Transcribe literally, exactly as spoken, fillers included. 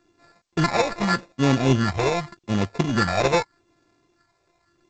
Can you open it in a hole and I couldn't get out of it?